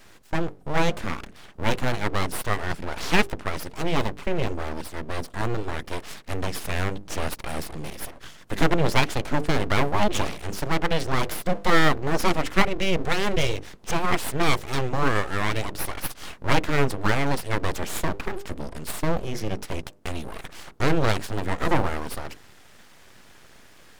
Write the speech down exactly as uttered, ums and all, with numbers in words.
From Raycon. Raycon earbuds start off about half the price of any other premium wireless earbuds on the market, and they sound just as amazing. The company was actually co-founded by Y J, and celebrities like Snoop Dogg, Mel Savage, Cardi B, Brandy, J R. Smith, and more are already obsessed. Raycon's wireless earbuds are so comfortable and so easy to take anywhere, unlike some of your other wireless options.